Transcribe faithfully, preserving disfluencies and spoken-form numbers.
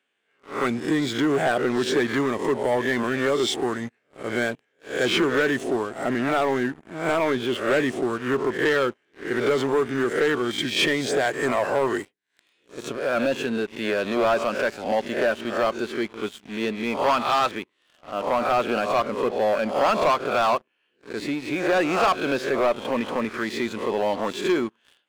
when things do happen, which they do in a football game or any other sporting event, that you're ready for it. I mean, you're not only not only just ready for it, you're prepared, if it doesn't work in your favor, to change that in a hurry. It's a, I mentioned that the uh, new Eyes on Texas multicast we dropped this week was me and, me and Quan Cosby. Uh, Quan Cosby and I talking football, and Quan talked about, because he's, he's, he's optimistic about the twenty twenty-three season for the Longhorns too,